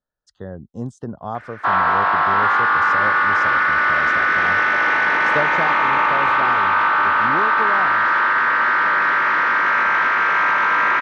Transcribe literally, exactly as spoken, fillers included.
Secure an instant offer from your local dealership or sell it recycling cars dot com. Start tracking your car's value with your garage.